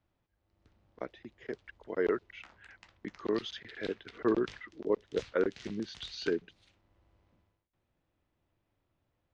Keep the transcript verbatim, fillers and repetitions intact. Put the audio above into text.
But he kept quiet, because he had heard what the alchemist said.